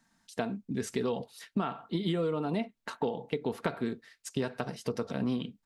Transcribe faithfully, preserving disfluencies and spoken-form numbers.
きたんですけど、まあいろいろなね過去結構深く付き合った人とかに